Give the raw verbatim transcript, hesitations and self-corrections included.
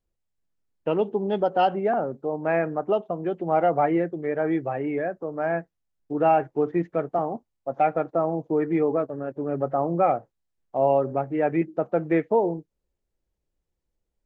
चलो तुमने बता दिया तो मैं मतलब समझो तुम्हारा भाई है तो मेरा भी भाई है, तो मैं पूरा कोशिश करता हूँ, पता करता हूँ, कोई भी होगा तो मैं तुम्हें बताऊंगा। और बाकी अभी तब तक देखो।